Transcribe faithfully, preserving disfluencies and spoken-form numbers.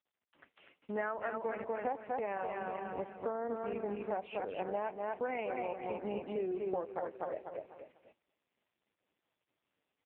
Now I'm going to press down with firm, even pressure, and that frame will keep me to four parts.